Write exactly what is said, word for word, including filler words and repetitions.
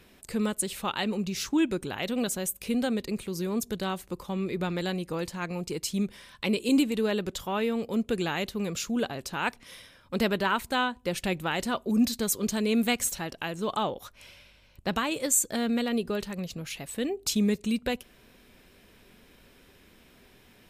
kümmert sich vor allem um die Schulbegleitung. Das heißt, Kinder mit Inklusionsbedarf bekommen über Melanie Goldhagen und ihr Team eine individuelle Betreuung und Begleitung im Schulalltag. Und der Bedarf da, der steigt weiter und das Unternehmen wächst halt also auch. Dabei ist äh, Melanie Goldhagen nicht nur Chefin, Teammitglied bei